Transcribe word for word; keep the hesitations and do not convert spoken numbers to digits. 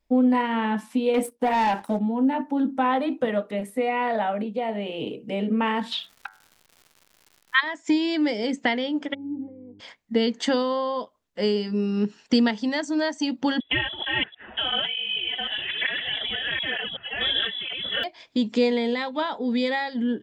una fiesta como una pool party, pero que sea a la orilla de, del mar. Ah, sí, me, estaría increíble. De hecho, em, ¿te imaginas una así pool y que en el agua hubiera l-